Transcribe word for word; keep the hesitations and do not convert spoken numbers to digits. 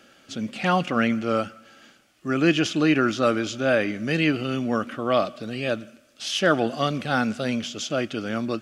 encountering the religious leaders of his day, many of whom were corrupt, and he had several unkind things to say to them, but